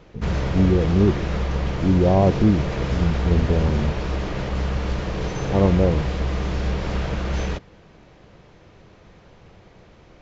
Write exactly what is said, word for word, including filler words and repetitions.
We admit it. We all do. And, and um, I don't know.